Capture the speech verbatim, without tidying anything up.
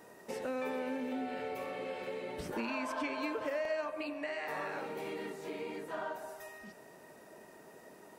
Please, can you help me now?